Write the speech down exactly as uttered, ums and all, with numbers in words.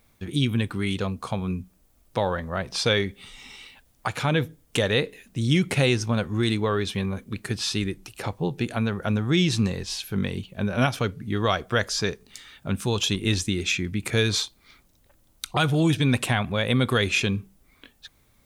even agreed on common borrowing, right? So I kind of get it. The U K is the one that really worries me, and that we could see it decouple. And the and the reason is, for me, and, and that's why you're right, Brexit, unfortunately, is the issue, because I've always been in the camp where immigration